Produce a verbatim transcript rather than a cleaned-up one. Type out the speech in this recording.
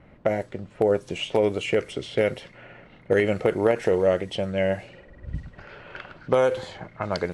back and forth to slow the ship's ascent, or even put retro rockets in there. But I'm not going to